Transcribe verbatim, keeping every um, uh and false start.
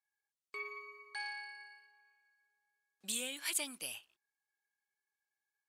미엘 화장대